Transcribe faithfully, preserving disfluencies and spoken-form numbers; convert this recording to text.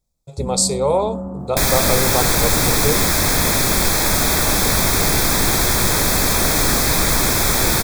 de Maceió, dá, dá para ir um barco para o